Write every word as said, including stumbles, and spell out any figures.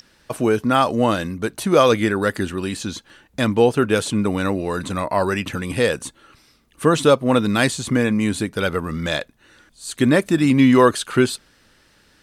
with not one, but two Alligator Records releases, and both are destined to win awards and are already turning heads. First up, one of the nicest men in music that I've ever met. Schenectady, New York's Chris